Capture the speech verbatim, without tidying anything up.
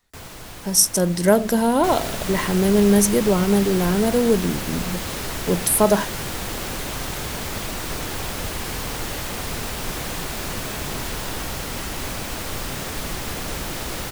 فاستدرجها لحمام المسجد وعمل اللي عمله واتفضح.